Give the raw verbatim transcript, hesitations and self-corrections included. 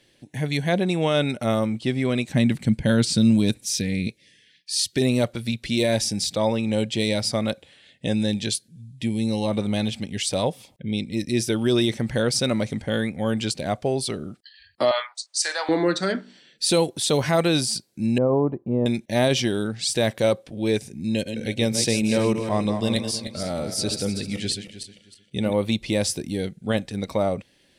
Have you had anyone um, give you any kind of comparison with, say, spinning up a V P S, installing Node.js on it, and then just doing a lot of the management yourself? I mean, is, is there really a comparison? Am I comparing oranges to apples? Or um, say that one more time? So so how does Node in Azure stack up with no, against, say, Node on a Linux uh, system that you just, you know, a V P S that you rent in the cloud?